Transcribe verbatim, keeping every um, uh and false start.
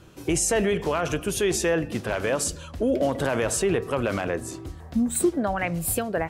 et saluer le courage de tous ceux et celles qui traversent ou ont traversé l'épreuve de la maladie. Nous soutenons la mission de la